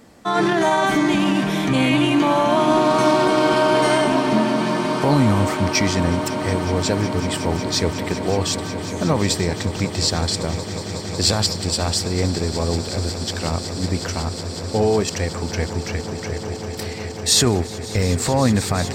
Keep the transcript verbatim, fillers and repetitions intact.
Following on from Tuesday night, it was everybody's fault that Celtic had lost, and obviously a complete disaster. Disaster, disaster, the end of the world, everything's crap, really crap. Oh, it's dreadful, dreadful, dreadful, dreadful. So, uh, following the fact